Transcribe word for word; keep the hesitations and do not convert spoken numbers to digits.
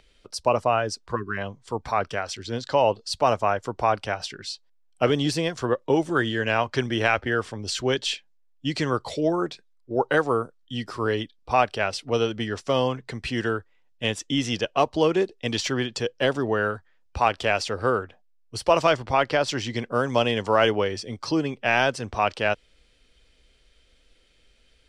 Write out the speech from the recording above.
Spotify's program for podcasters, and it's called Spotify for Podcasters. I've been using it for over a year now. Couldn't be happier from the switch. You can record wherever you create podcasts, whether it be your phone, computer, and it's easy to upload it and distribute it to everywhere podcasts are heard. With Spotify for Podcasters, you can earn money in a variety of ways, including ads and podcasts.